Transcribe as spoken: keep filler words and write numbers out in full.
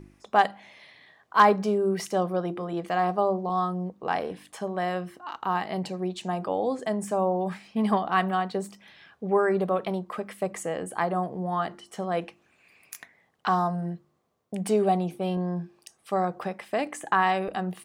But I do still really believe that I have a long life to live uh, and to reach my goals. And so, you know, I'm not just worried about any quick fixes. I don't want to like um, do anything for a quick fix. I am